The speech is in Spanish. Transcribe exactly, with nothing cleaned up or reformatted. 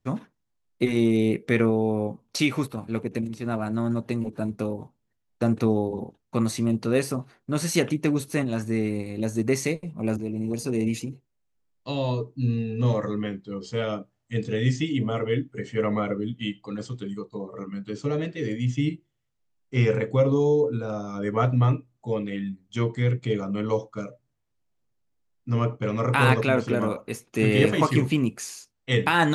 Eh, pero sí, justo lo que te mencionaba, no, no tengo tanto, tanto conocimiento de eso. No sé si a ti te gusten las de las de D C o las del universo de D C. Oh, mm, no, realmente. O sea, entre D C y Marvel, prefiero a Marvel y con eso te digo todo realmente. Solamente de D C eh, recuerdo la de Batman con el Joker que ganó el Oscar, no me- pero no Ah, recuerdo cómo claro, se claro. llamaba. El que ya Este, Joaquín falleció. Phoenix. Él. Ah, no,